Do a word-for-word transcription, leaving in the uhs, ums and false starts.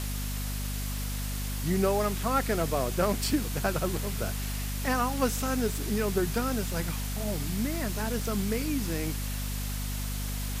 You know what I'm talking about, don't you? That, I love that. And all of a sudden, it's, you know, they're done. It's like, oh, man, that is amazing.